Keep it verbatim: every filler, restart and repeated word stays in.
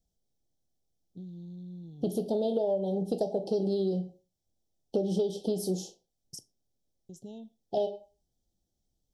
Hum. E fica melhor, né? Não fica com aquele, aqueles resquícios. Né? É.